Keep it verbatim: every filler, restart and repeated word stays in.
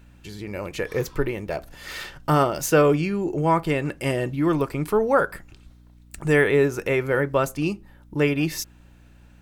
you know, and shit. It's pretty in depth. Uh, so you walk in and you are looking for work. There is a very busty lady